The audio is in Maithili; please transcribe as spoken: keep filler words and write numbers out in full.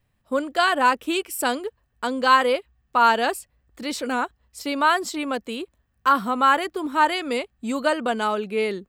हुनका राखीक सङ्ग 'अंगारे', 'पारस', 'तृष्णा', 'श्रीमान श्रीमती' आ 'हमारे तुम्हारे' मे युगल बनाओल गेल।